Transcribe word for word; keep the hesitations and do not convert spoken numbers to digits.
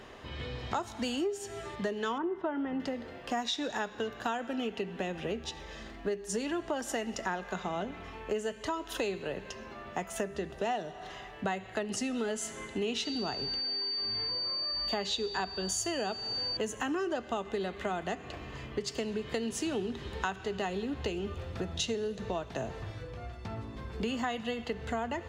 Of these, the non-fermented cashew apple carbonated beverage with zero percent alcohol is a top favorite, accepted well by consumers nationwide. Cashew apple syrup is another popular product which can be consumed after diluting with chilled water. Dehydrated product